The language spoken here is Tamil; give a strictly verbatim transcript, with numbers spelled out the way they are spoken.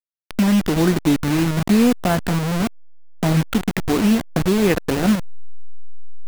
மந்த் ஓல்டு பேபியை இதே பேட்டர்னில் அவன் தூக்கிட்டு போய் அதே இடத்துல